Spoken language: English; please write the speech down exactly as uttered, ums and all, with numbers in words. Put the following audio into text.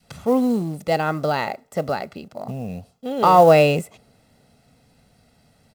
prove that I'm black to black people. Mm. Mm. Always.